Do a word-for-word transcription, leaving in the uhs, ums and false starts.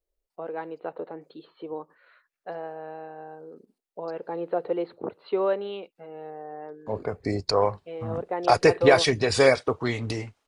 ho organizzato tantissimo. Eh, ho organizzato le escursioni, Ho ehm, capito. e ho Mm. A te organizzato... piace il deserto, quindi?